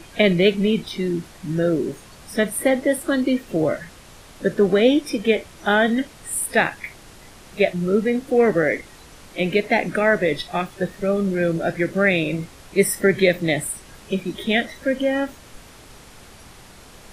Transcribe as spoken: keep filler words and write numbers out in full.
and they need to move. So I've said this one before, but the way to get unstuck, get moving forward, and get that garbage off the throne room of your brain is forgiveness. If you can't forgive,